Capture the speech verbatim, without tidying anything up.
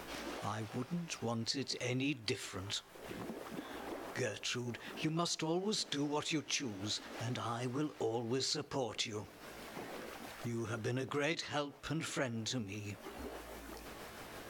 I wouldn't want it any different. Gertrude, you must always do what you choose, and I will always support you. You have been a great help and friend to me.